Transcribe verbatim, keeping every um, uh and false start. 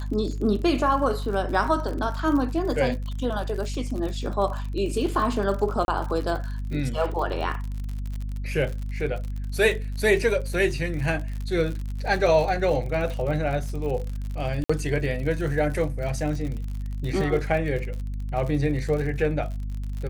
你你被抓过去了，然后等到他们真的在验证了这个事情的时候，已经发生了不可挽回的结果了呀。嗯、是是的，所以所以这个所以其实你看，这个按照按照我们刚才讨论下来的思路，呃，有几个点，一个就是让政府要相信你，你是一个穿越者，嗯、然后并且你说的是真的，对